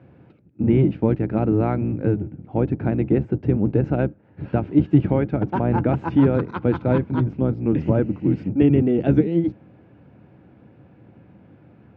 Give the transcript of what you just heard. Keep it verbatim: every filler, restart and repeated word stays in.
Nee, ich wollte ja gerade sagen, äh, heute keine Gäste, Tim, und deshalb darf ich dich heute als meinen Gast hier bei Streifendienst neunzehnhundertzwei begrüßen. Nee, nee, nee, also ich...